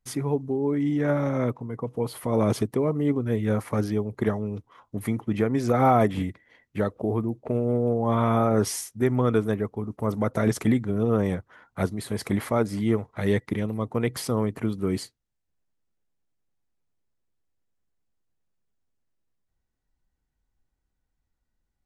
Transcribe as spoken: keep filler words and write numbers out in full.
esse robô ia, como é que eu posso falar? Ser teu amigo, né? Ia fazer um, criar um, um vínculo de amizade, de acordo com as demandas, né? De acordo com as batalhas que ele ganha, as missões que ele fazia. Aí ia criando uma conexão entre os dois.